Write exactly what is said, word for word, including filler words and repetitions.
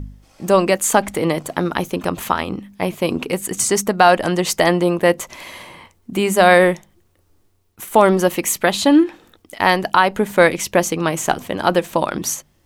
don't get sucked in it. I'm, I think I'm fine. I think it's it's just about understanding that these are forms of expression, and I prefer expressing myself in other forms.